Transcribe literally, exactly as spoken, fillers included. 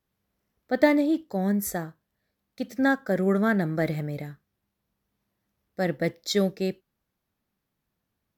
पता नहीं कौन सा कितना करोड़वां नंबर है मेरा, पर बच्चों के